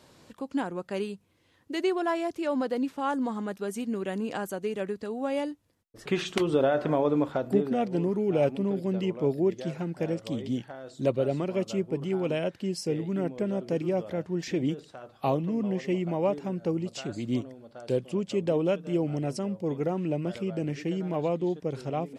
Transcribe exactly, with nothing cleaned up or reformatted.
کوکنار وکړي. د دې ولایت یو مدني فعال محمد وزیر نورانی ازادي رادیو ته وویل کښتو زراعت مواد مخدر کوکنار د نورو ولایتونو غوندي په غور کې هم کرل کیږي. لبد مرغه چې په دې ولایت کې سلګونه ټنه تریاک راټول شوی او نور نشئی مواد هم تولید شوی دي. ترڅو چې دولت یو منظم پروګرام لمخې د نشئی موادو پر خلاف